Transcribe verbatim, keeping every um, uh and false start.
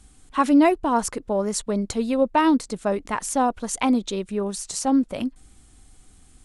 Having no basketball this winter, you are bound to devote that surplus energy of yours to something.